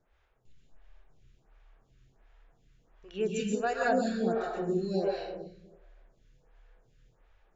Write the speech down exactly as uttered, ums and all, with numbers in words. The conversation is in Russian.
Я тебе говорю одно, а другое.